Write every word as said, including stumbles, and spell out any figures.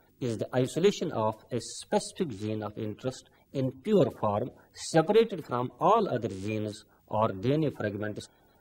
is the isolation of a specific gene of interest in pure form, separated from all other genes or D N A fragments